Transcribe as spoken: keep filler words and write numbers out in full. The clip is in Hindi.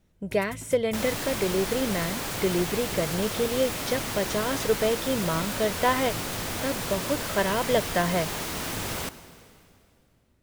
गैस सिलेंडर का डिलीवरी मैन डिलीवरी करने के लिए जब पचास रुपए की मांग करता है तब बहुत खराब लगता है।